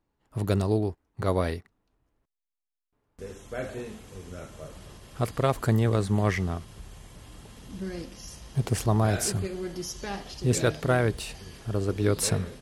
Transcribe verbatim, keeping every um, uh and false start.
в Гонолулу, Гавайи. Отправка невозможна. Это сломается. Если отправить, разобьется.